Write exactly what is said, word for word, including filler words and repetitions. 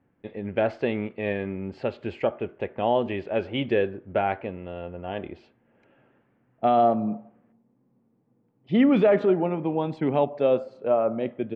investing in such disruptive technologies as he did back in the, the nineties? Um, he was actually one of the ones who helped us uh, make the